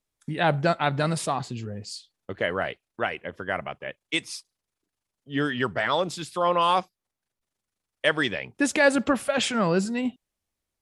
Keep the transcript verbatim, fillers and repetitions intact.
Yeah, I've done I've done a sausage race. Okay, right, right. I forgot about that. It's your your balance is thrown off. Everything. This guy's a professional, isn't he?